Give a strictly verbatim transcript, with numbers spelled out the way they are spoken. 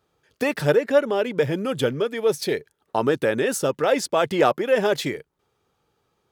તે ખરેખર મારી બહેનનો જન્મદિવસ છે. અમે તેને સરપ્રાઈઝ પાર્ટી આપી રહ્યાં છીએ.